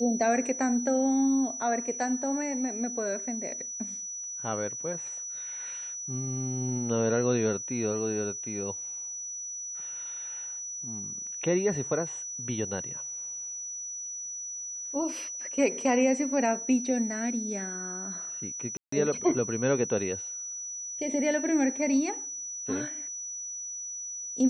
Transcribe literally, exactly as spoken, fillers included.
Pregunta a ver qué tanto, a ver qué tanto me, me, me puedo defender. A ver, pues. Mm, a ver, algo divertido, algo divertido. Mm, ¿qué harías si fueras billonaria? Uf, ¿qué, qué haría si fuera billonaria? Sí, ¿qué, qué sería lo, lo primero que tú harías? ¿Qué sería lo primero que haría? Sí.